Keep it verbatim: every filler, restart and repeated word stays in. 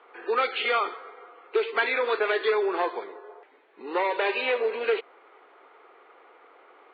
اونا کیان؟ دشمنی رو متوجه اونها کنید. مابقی وجود